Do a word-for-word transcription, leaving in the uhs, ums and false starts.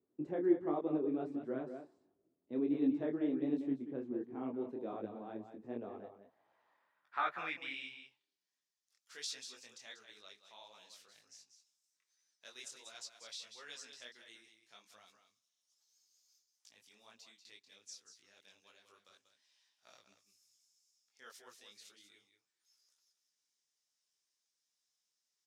integrity problem that we must address, and we need integrity in ministry because we're accountable to God and lives depend on it. How can we be Christians with integrity like Paul and his friends? That leads to the last question. Where does integrity come from? And if you want to, take notes, or if you haven't, whatever, but um, here are four things for you.